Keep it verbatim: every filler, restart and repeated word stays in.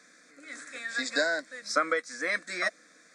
She's done. Some bitch is empty.